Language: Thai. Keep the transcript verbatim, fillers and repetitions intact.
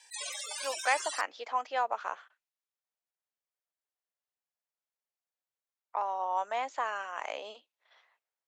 อยู่ใกล้สถานที่ท่องเที่ยวปะคะอ๋อแม่สาย